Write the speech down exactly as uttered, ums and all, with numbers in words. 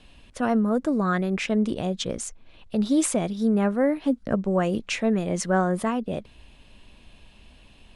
So I mowed the lawn and trimmed the edges, and he said he never had a boy trim it as well as I did.